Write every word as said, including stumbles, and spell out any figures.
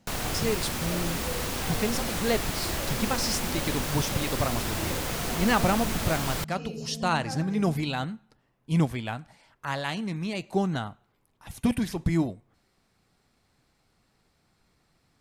ξέρεις, που μου θέλεις να το βλέπεις. Και εκεί βασίστηκε και το πώς πήγε το πράγμα στο δύο. Είναι ένα πράγμα που πραγματικά το γουστάρεις. Ναι, μην είναι ο βίλαν, είναι ο βίλαν, αλλά είναι μια εικόνα αυτού του ηθοποιού